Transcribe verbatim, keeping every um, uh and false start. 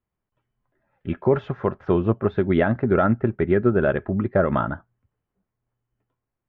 Il corso forzoso proseguì anche durante il periodo della Repubblica romana.